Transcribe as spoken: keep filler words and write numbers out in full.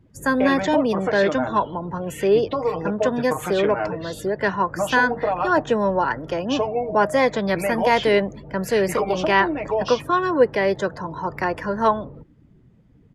神乃將面對中學文憑試，咁中一、小六同埋小一嘅學生，因為轉換環境或者係進入新階段，咁需要適應嘅。局方咧會繼續同學界溝通。